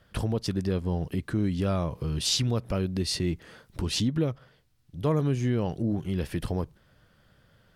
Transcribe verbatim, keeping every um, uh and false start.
trois mois de C D D avant et qu'il y a euh, six mois de période d'essai possible, dans la mesure où il a fait trois mois